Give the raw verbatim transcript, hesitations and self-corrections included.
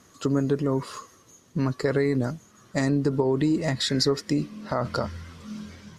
instrumental of Macarena and the body actions of the haka.